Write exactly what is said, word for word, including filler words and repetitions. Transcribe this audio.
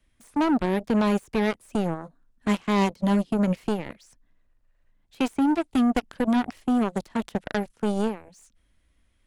Slumber to my spirit seal, I had no human fears. She seemed a thing that could not feel the touch of earthly years.